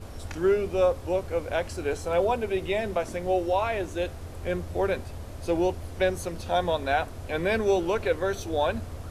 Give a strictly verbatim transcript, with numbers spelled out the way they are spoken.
through the book of Exodus. And I wanted to begin by saying, well, why is it important? So we'll spend some time on that. And then we'll look at verse one.